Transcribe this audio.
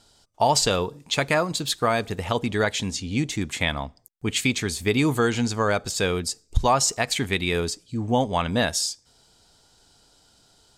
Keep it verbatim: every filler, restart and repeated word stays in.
Also, check out and subscribe to the Healthy Directions YouTube channel, which features video versions of our episodes plus extra videos you won't want to miss.